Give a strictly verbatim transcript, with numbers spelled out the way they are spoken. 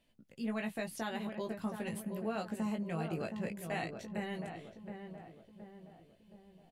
you know, when I first started, I had all the confidence in the world because I had no idea what to expect. And